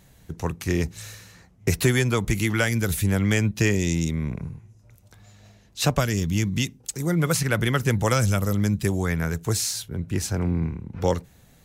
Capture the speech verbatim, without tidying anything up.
porque estoy viendo Peaky Blinders finalmente y ya paré. Vi, vi, igual me parece que la primera temporada es la realmente buena, después empiezan un borde